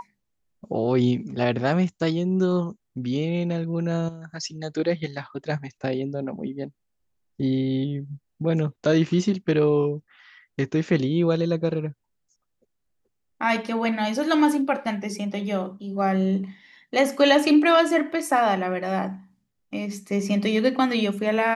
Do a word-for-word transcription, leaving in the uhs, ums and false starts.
Hoy, la verdad me está yendo bien en algunas asignaturas y en las otras me está yendo no muy bien. Y bueno, está difícil, pero estoy feliz igual en la carrera. Ay, qué bueno, eso es lo más importante, siento yo. Igual, la escuela siempre va a ser pesada, la verdad. Este, siento yo que cuando yo fui a la